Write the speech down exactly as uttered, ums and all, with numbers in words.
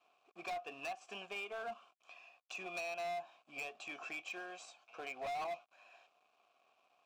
We got the Nest Invader. Two mana, you get two creatures. Pretty well.